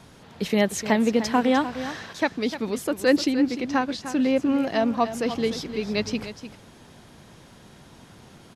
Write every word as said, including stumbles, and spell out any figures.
Ich bin jetzt kein Vegetarier. Ich habe mich bewusst dazu entschieden, vegetarisch zu leben, ähm, hauptsächlich wegen der Tierethik.